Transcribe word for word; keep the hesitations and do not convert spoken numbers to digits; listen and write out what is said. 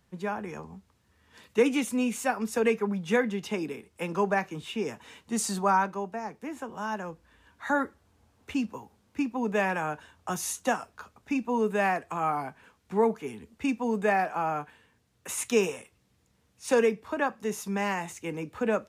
Majority of them. They just need something so they can regurgitate it and go back and share. This is why I go back. There's a lot of hurt people. People that are, are stuck. People that are broken. People that are scared. So they put up this mask and they put up